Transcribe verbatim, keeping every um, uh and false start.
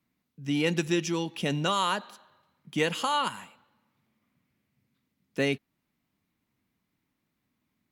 the individual cannot get high. They